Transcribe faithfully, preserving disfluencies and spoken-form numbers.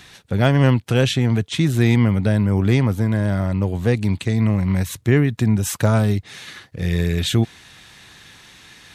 וגם אם הם טרשים וצ'יזיים, הם עדיין מעולים, אז הנה הנורווגים קיינו עם Spirit in the Sky, שהוא